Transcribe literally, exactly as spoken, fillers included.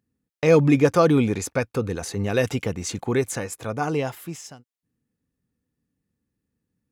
È obbligatorio il rispetto della segnaletica di sicurezza stradale affissa